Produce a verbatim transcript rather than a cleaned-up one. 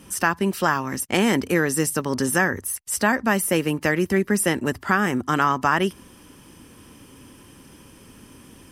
stopping flowers, and irresistible desserts. Start by saving thirty-three percent with Prime on all body